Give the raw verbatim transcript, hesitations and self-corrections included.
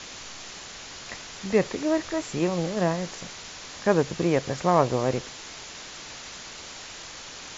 Сбер, ты говоришь красиво, мне нравится, когда ты приятные слова говорит.